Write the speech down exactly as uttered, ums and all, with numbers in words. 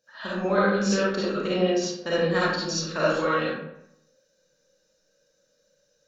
have more conservative opinions than inhabitants of California.